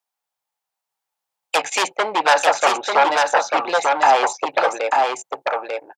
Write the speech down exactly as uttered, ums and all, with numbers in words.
Existen diversas Existen soluciones, diversas soluciones a, este a este problema.